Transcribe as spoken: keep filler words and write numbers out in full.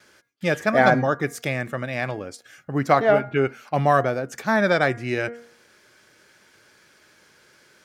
Yeah, it's kind of and, like a market scan from an analyst. Or we talked yeah. to, to Amar about that. It's kind of that idea.